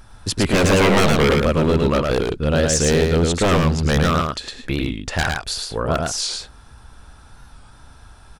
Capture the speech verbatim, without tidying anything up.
It's because I remember but a little of it that I say those drums may not be taps for us.